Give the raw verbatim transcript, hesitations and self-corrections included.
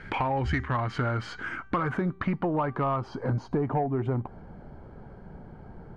policy process, but I think people like us and stakeholders and